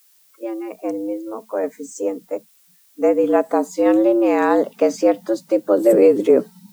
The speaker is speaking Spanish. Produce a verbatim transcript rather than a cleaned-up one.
tiene el mismo coeficiente de dilatación lineal que ciertos tipos de vidrio.